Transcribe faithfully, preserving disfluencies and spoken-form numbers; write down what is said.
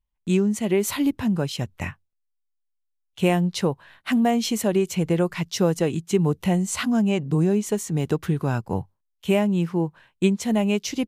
이운사를 설립한 것이었다. 개항 초 항만시설이 제대로 갖추어져 있지 못한 상황에 놓여 있었음에도 불구하고 개항 이후 인천항에 출입